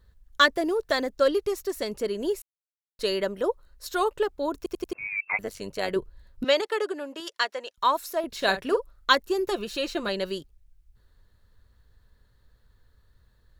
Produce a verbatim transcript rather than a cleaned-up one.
అతను తన తొలి టెస్ట్ సెంచరీని చేయడంలో స్ట్రోక్ల పూర్తి ప్రదర్శించాడు, వెనుకడుగు నుండి అతని ఆఫ్ సైడ్ షాట్లు అత్యంత విశేషమైనవి.